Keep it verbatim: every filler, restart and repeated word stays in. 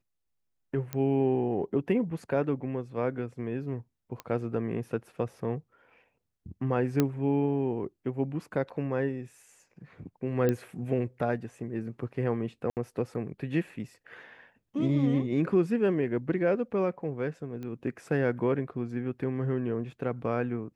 Eu vou. Eu tenho buscado algumas vagas mesmo, por causa da minha insatisfação, mas eu vou. Eu vou buscar com mais. Com mais vontade assim mesmo, porque realmente tá uma situação muito difícil. Uhum. E, inclusive, amiga, obrigado pela conversa, mas eu vou ter que sair agora. Inclusive, eu tenho uma reunião de trabalho